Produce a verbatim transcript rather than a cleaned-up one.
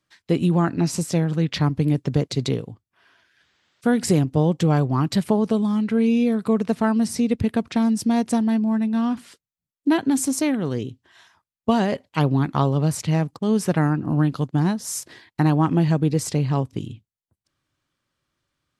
that you aren't necessarily chomping at the bit to do. For example, do I want to fold the laundry or go to the pharmacy to pick up John's meds on my morning off? Not necessarily, but I want all of us to have clothes that aren't a wrinkled mess, and I want my hubby to stay healthy.